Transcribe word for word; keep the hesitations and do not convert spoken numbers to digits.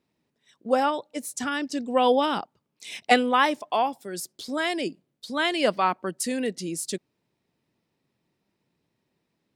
Well, it's time to grow up. And life offers plenty, plenty of opportunities to